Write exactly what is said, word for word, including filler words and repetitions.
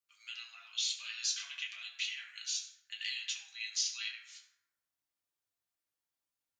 Menelaus by his concubine Pieris, an Aetolian slave.